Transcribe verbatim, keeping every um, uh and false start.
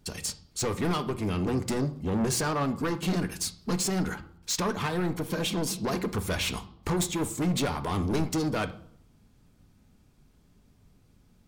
sites. So if you're not looking on LinkedIn, you'll miss out on great candidates like Sandra. Start hiring professionals like a professional. Post your free job on linkedin dot com.